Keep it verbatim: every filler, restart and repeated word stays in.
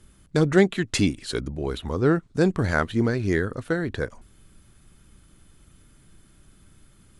"Now drink your tea," said the boy's mother. "Then perhaps you may hear a fairy tale."